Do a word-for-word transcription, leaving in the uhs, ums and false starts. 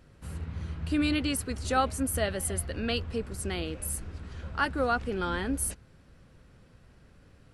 Communities with jobs and services that meet people's needs. I grew up in Lyons.